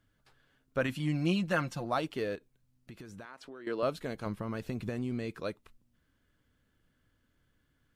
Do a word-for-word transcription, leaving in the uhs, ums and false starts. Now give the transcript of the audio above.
But if you need them to like it because that's where your love's going to come from, I think then you make like